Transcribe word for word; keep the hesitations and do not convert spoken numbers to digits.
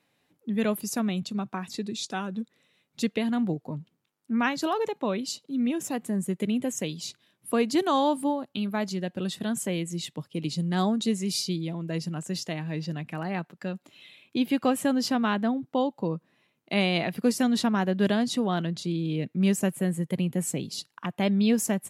virou oficialmente uma parte do estado de Pernambuco. Mas logo depois, em mil setecentos e trinta e seis, foi de novo invadida pelos franceses, porque eles não desistiam das nossas terras naquela época, e ficou sendo chamada um pouco, é, ficou sendo chamada durante o ano de mil setecentos e trinta e seis até mil setecentos